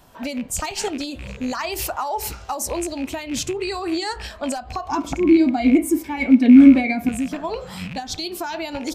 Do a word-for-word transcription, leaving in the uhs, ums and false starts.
Wir zeichnen die live auf aus unserem kleinen Studio hier, unser Pop-Up-Studio bei Hitzefrei und der Nürnberger Versicherung. Da stehen Fabian und ich